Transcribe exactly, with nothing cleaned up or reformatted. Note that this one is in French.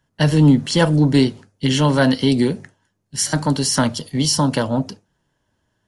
Avenue Pierre Goubet et Jean Van Heghe, cinquante-cinq, huit cent quarante